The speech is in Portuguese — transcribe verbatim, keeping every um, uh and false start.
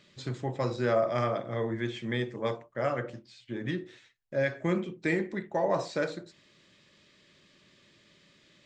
você for fazer a a a o investimento lá para o cara que te sugerir, é quanto tempo e qual acesso que